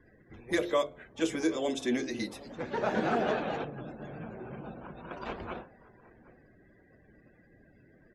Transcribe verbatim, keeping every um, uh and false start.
Haircut, just without the lumps staying out the heat.